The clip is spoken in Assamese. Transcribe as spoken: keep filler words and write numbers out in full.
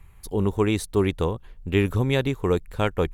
অনুসৰি স্তৰিত দীৰ্ঘম্যাদী সুৰক্ষাৰ তথ্য